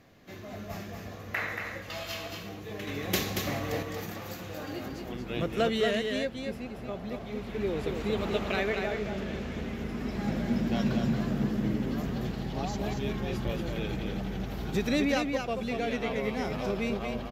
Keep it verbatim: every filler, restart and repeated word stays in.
मतलब ये है कि ये किसी पब्लिक यूज के लिए हो सकती है, मतलब प्राइवेट गाड़ी जितनी भी आपको पब्लिक गाड़ी दिखेगी ना, जो भी